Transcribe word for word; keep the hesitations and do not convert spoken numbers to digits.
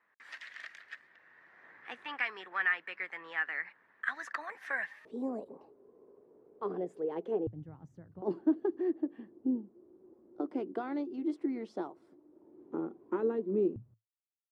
I think I made one eye bigger than the other. I was going for a feeling. Honestly, I can't even draw a circle. Okay, Garnet, you just drew yourself. Uh, I like me.